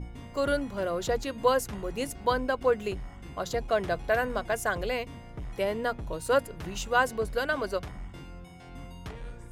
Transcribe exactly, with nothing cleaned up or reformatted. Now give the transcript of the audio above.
करून भरवंशाची बस मदींच बंद पडली अशें कंडक्टरान म्हाका सांगलें तेन्ना कसोच विश्वास बसलो ना म्हजो.